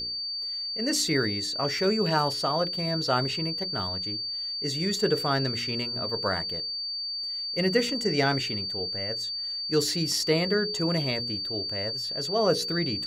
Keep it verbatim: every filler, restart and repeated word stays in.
In this series, I'll show you how SolidCAM's iMachining technology is used to define the machining of a bracket. In addition to the iMachining toolpaths, you'll see standard two and a half D toolpaths as well as three D